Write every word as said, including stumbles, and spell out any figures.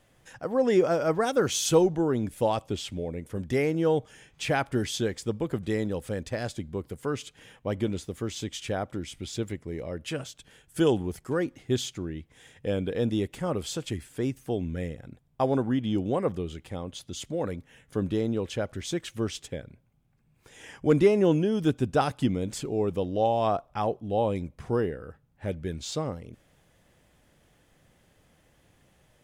A really a, a rather sobering thought this morning from Daniel chapter six, the book of Daniel, fantastic book. The first, my goodness, the first six chapters specifically are just filled with great history and, and the account of such a faithful man. I want to read to you one of those accounts this morning from Daniel chapter six, verse ten. When Daniel knew that the document or the law outlawing prayer had been signed,